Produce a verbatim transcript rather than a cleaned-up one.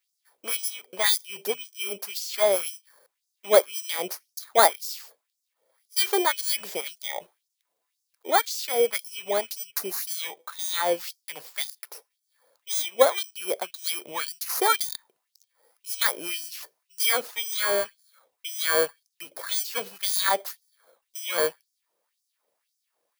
meaning that you didn't need to say what you meant twice. Here's another example. Let's say that you wanted to show cause and effect. Well, what would be a great word to show that? You might use therefore, or because of that, or